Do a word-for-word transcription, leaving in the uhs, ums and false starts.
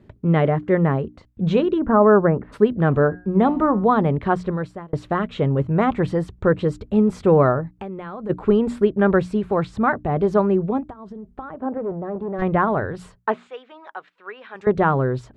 night after night. J D Power ranked Sleep Number number one in customer satisfaction with mattresses purchased in-store. And now the Queen Sleep Number C four Smart Bed is only one thousand five hundred ninety-nine dollars, a saving of three hundred dollars.